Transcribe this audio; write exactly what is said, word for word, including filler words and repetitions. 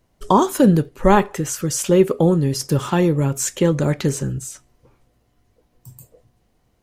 Often the practice for slave owners to hire out skilled artisans.